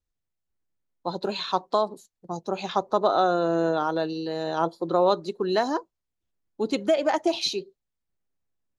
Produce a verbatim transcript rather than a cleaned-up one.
وهتروحي حاطاه وهتروحي حاطاه بقى على ال- على الخضروات دي كلها، وتبدأي بقى تحشي.